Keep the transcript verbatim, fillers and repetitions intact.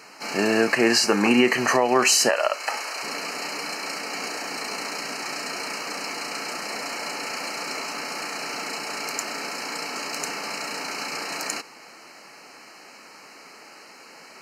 Okay, this is the media controller setup.